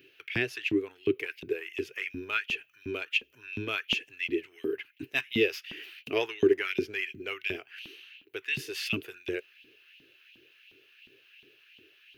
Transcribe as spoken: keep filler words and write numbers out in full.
The passage we're going to look at today is a much, much, much needed word. Yes, all the Word of God is needed, no doubt. But this is something that